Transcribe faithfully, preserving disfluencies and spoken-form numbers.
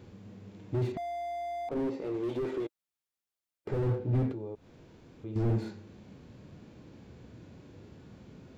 These companies and major failure due to reasons.